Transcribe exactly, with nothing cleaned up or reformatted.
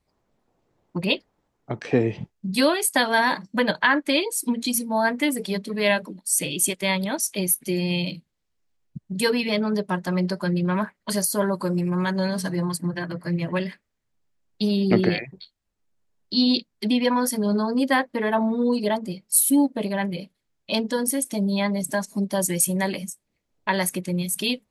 ¿Ok? Ok. Yo estaba, bueno, antes, muchísimo antes de que yo tuviera como seis, siete años, este, yo vivía en un departamento con mi mamá, o sea, solo con mi mamá, no nos habíamos mudado con mi abuela. Ok. Y, y vivíamos en una unidad, pero era muy grande, súper grande. Entonces tenían estas juntas vecinales a las que tenías que ir.